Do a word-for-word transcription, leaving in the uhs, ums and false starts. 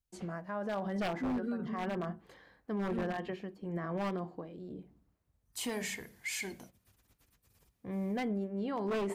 起嘛，他在我很小时候就分开了嘛、嗯、那么我觉得这是挺难忘的回忆。确实是的。嗯，那你你有类